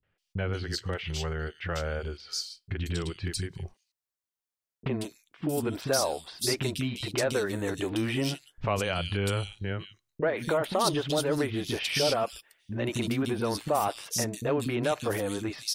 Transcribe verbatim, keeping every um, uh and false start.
Now there's a good question whether a triad is... Could you do it with two people? Can fool themselves. They can be together in their delusion. Folie à deux, yeah. Right, Garcon just wants everybody to just shut up, and then he can be with his own thoughts, and that would be enough for him, at least